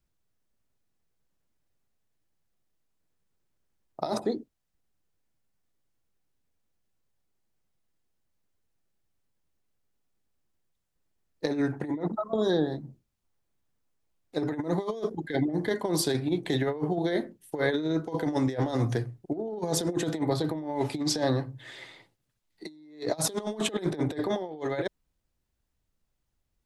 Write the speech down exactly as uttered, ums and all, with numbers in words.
Ah, sí. El primer juego de, el primer juego de Pokémon que conseguí, que yo jugué, fue el Pokémon Diamante. Uh, hace mucho tiempo, hace como quince años. Y hace no mucho lo intenté como volver